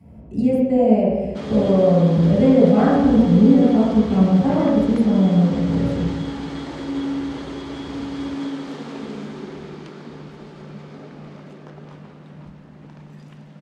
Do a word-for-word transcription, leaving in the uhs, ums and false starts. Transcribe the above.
Este uh, relevant pentru mine faptul că am mâncat mai puțin sau mai mult.